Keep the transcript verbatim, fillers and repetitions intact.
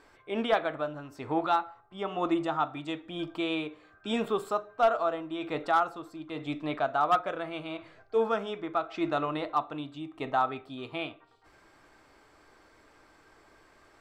India गठबंधन से होगा। पीएम मोदी जहां बीजेपी के तीन सौ सत्तर और एनडीए के चार सौ सीटें जीतने का दावा कर रहे हैं, तो वहीं विपक्षी दलों ने अपनी जीत के दावे किए हैं।